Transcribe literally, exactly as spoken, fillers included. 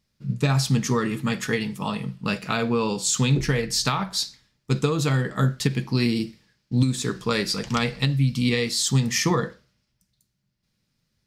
vast majority of my trading volume. Like I will swing trade stocks, but those are, are typically looser plays. Like my N V D A swing short